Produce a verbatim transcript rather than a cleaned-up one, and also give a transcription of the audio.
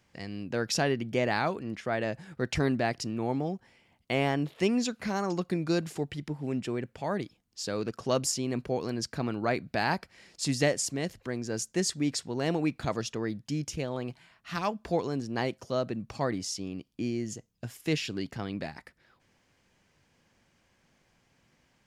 and they're excited to get out and try to return back to normal. And things are kind of looking good for people who enjoy to party. So the club scene in Portland is coming right back. Suzette Smith brings us this week's Willamette Week cover story detailing how Portland's nightclub and party scene is officially coming back.